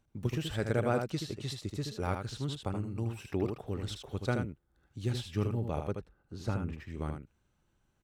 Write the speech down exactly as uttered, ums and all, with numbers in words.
بہٕ چھس حیدرآباد کس أکس تِتھس علاقس منٛز پنن نوٚو سٹور کھولنس کھوژان یس جرمو باپت زاننہٕ چھ یوان۔